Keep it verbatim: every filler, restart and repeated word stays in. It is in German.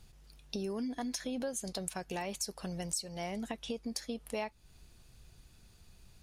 Ionenantriebe sind im Vergleich zu konventionellen Raketentriebwerken